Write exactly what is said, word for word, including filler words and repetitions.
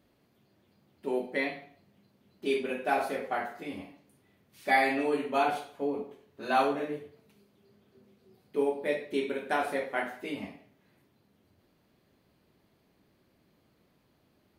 तोपें तीव्रता से फटती हैं। कैनोज बर्स्ट फोर्थ लाउडली, तोपें तीव्रता से फटती हैं।